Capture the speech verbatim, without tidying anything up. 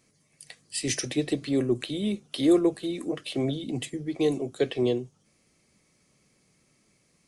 Sie studierte Biologie, Geologie und Chemie in Tübingen und Göttingen.